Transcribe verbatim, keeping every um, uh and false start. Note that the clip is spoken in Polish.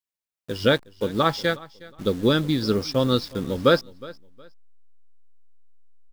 rzekł Podlasie, do głębi wzruszony swym obecnym